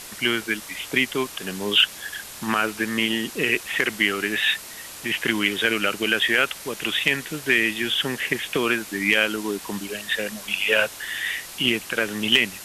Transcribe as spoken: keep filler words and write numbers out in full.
clubes del distrito, tenemos más de mil eh, servidores distribuidos a lo largo de la ciudad. cuatrocientos de ellos son gestores de diálogo, de convivencia, de movilidad y de Transmilenio.